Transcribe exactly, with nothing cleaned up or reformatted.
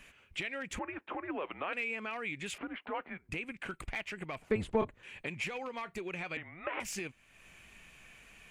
January twentieth, twenty eleven, nine a.m. hour. You just finished talking to David Kirkpatrick about Facebook, and Joe remarked it would have a massive